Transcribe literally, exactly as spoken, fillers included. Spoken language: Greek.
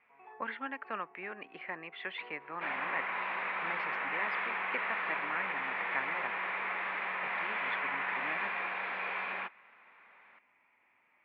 ορισμένα εκ των οποίων είχαν ύψος σχεδόν ένα μέτρο, μέσα στη λάσπη και τα θερμά λιωματικά νερά. Εκεί βρίσκονταν κρυμμένα